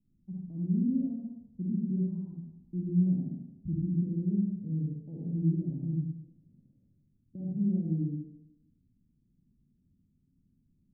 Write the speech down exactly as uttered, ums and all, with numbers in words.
og muligheder, fordi det har et enormt potentiale øh, over hele verden. Der bliver øh,